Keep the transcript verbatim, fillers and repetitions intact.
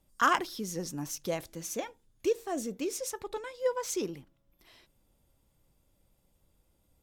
άρχιζες να σκέφτεσαι τι θα ζητήσεις από τον Άγιο Βασίλη.